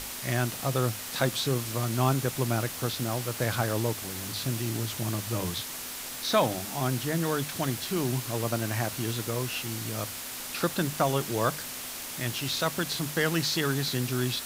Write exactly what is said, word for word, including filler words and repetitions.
and other types of uh, non-diplomatic personnel that they hire locally, and Cindy was one of those. So on January twenty-second, eleven and a half years ago, she uh, tripped and fell at work, and she suffered some fairly serious injuries